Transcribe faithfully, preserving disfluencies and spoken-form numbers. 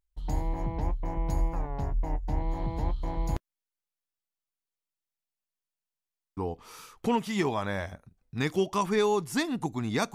この企業がね、猫カフェを全国に約